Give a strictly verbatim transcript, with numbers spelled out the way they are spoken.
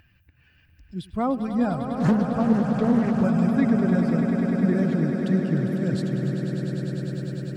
There's probably, yeah, but I think of it as a, you could actually take your fist.